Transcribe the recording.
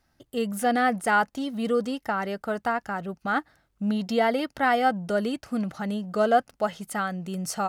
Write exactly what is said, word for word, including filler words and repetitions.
एकजना जातिविरोधी कार्यकर्ताका रूपमा, मिडियाले प्रायः दलित हुन् भनी गलत पहिचान दिन्छ।